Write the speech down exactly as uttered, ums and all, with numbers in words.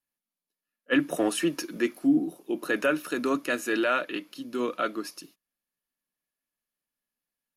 Elle prend ensuite des cours auprès d'Alfredo Casella et Guido Agosti.